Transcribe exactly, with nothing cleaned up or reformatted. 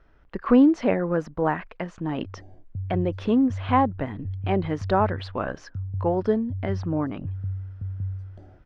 The queen's hair was black as night, and the king's had been, and his daughter's was, golden as morning.